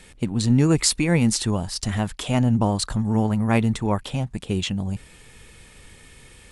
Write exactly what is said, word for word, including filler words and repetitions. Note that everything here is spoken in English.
It was a new experience to us to have cannonballs come rolling right into our camp occasionally.